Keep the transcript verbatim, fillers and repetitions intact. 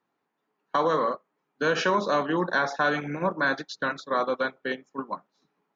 However, their shows are viewed as having more magic stunts rather than painful ones.